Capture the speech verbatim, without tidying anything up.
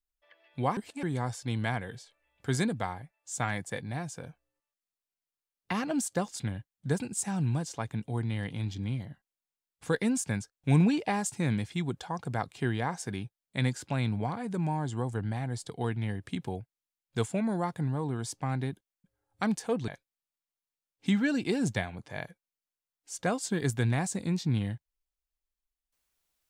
Why Curiosity Matters, presented by Science at NASA. Adam Steltzner doesn't sound much like an ordinary engineer. For instance, when we asked him if he would talk about curiosity and explain why the Mars rover matters to ordinary people, the former rock and roller responded, "I'm totally down." He really is down with that. Steltzner is the NASA engineer